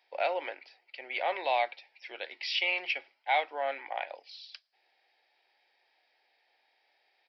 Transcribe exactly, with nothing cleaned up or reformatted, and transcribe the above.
The element can be unlocked through the exchange of Outrun miles.